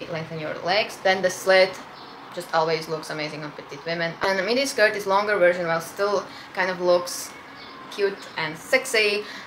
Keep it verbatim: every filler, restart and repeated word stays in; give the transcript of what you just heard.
lengthen your legs. Then the slit just always looks amazing on petite women. And the midi skirt is longer version, while still kind of looks cute and sexy.